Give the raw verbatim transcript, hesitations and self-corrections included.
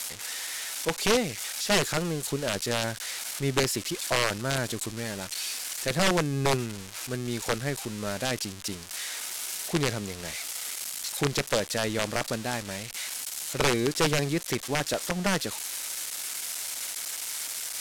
โอเคใช่ครั้งหนึ่งคุณอาจจะมีเบสิกที่อ่อนมากจนคุณไม่รักแต่ถ้าวันหนึ่งมันมีคนให้คุณมาได้จริงๆคุณจะทำยังไงคุณจะเปิดใจยอมรับมันได้ไหมหรือจะยังยึดติดว่าจะต้องได้จาก